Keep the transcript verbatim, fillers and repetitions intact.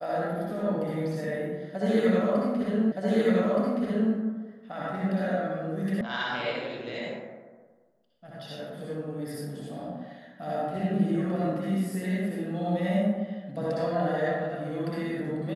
सारे कुछ तो गेम से है ही। अच्छा ये बताओ कि फ़िल्म अच्छा ये बताओ कि फ़िल्म हाँ, फ़िल्म का मूवी क्या हाँ है बिल्कुल है। अच्छा, चलो मूवी से पूछता हूँ। अ, फ़िल्म हीरोपंती से फ़िल्मों में बतौर नायक मतलब हीरो के रूप में